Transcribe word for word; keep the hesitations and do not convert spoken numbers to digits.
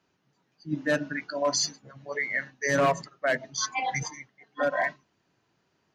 He then recovers his memory and thereafter battles to defeat Hitler and